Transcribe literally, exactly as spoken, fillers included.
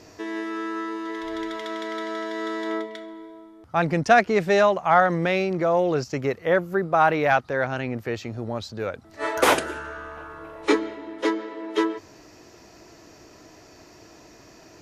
On Kentucky Afield, our main goal is to get everybody out there hunting and fishing who wants to do it.